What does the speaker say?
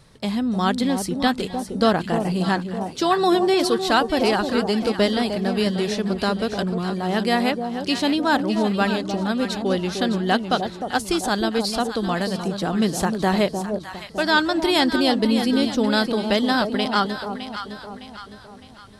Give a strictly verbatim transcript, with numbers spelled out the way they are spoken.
ਅਹਿਮ ਮਾਰਜਨਲ ਸੀਟਾਂ ਤੇ ਦੌਰਾ ਕਰ ਰਹੇ ਹਨ। ਚੋਣ ਮੁਹਿੰਮ ਦੇ ਇਸ ਉਤਸ਼ਾਹ ਭਰੇ ਆਖਰੀ ਦਿਨ ਤੋਂ ਪਹਿਲਾਂ ਇੱਕ ਨਵੇਂ ਅੰਦੇਸ਼ੇ ਮੁਤਾਬਕ ਅਨੁਮਾਨ ਲਾਇਆ ਗਿਆ ਹੈ ਕਿ ਸ਼ਨੀਵਾਰ ਨੂੰ ਹੋਣ ਵਾਲੀਆਂ ਚੋਣਾਂ ਵਿੱਚ ਕੋਅਲੀਸ਼ਨ ਨੂੰ ਲਗਭਗ ਅੱਸੀ ਸਾਲਾਂ ਵਿੱਚ ਸਭ ਤੋਂ ਮਾੜਾ ਨਤੀਜਾ ਮਿਲ ਸਕਦਾ ਹੈ। ਪ੍ਰਧਾਨ ਮੰਤਰੀ ਐਂਥਨੀ ਐਲਬਨੀਜ਼ੀ ਨੇ ਚੋਣਾਂ ਤੋਂ ਪਹਿਲਾਂ ਆਪਣੇ